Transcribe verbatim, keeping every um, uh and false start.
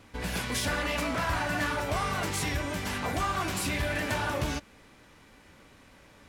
We're shining bright and I want you, I want you to know.